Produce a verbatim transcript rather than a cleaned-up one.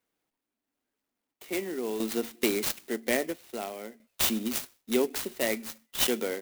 Thin rolls of paste prepare of flour, cheese, yolks of eggs, sugar,